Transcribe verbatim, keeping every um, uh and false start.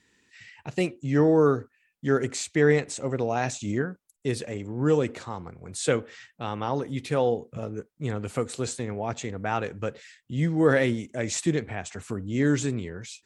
I think your, your experience over the last year is a really common one. So um, I'll let you tell uh, the, you know, the folks listening and watching about it, but you were a, a student pastor for years and years.